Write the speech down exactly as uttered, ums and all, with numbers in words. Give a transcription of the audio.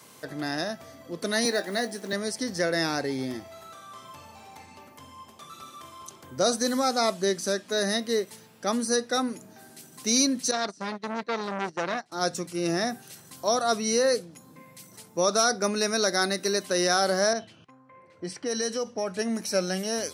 रखना है, उतना ही रखना है जितने में इसकी जड़ें आ रही हैं। दस दिन बाद आप देख सकते हैं कि कम से कम तीन चार सेंटीमीटर लंबी जड़ें आ चुकी हैं और अब ये पौधा गमले में लगाने के लिए तैयार है। इसके लिए जो पॉटिंग मिक्सर लेंगे